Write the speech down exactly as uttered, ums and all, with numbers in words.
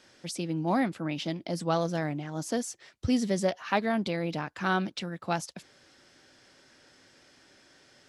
receiving more information as well as our analysis, please visit high ground dairy dot com to request a